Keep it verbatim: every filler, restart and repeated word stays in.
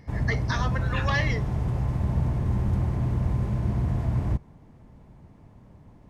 ไอ้อามันรวย